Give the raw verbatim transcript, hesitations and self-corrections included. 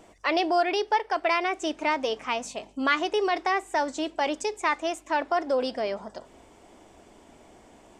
અને બોરડી પર કપડાના ચીથરા દેખાય છે। માહિતી મળતા સવજી પરિચિત સાથે સ્થળ પર દોડી ગયો હતો।